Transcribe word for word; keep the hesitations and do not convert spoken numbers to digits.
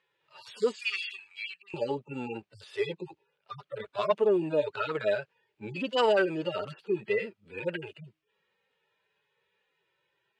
association meeting అవుతున్నంత సేపు అక్కడ కాపురం ఉన్న ఒక ఆవిడ మిగతా వాళ్ళ మీద అరుస్తుంటే వినడానికి